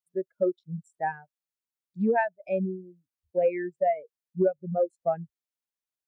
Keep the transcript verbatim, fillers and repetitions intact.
the coaching staff. Do you have any players that you have the most fun